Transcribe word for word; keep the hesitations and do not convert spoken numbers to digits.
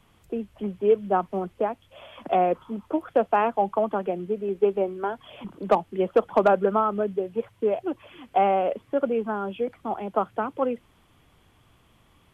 visible dans Pontiac. Euh, puis pour ce faire, on compte organiser des événements, bon, bien sûr, probablement en mode virtuel, euh, sur des enjeux qui sont importants pour les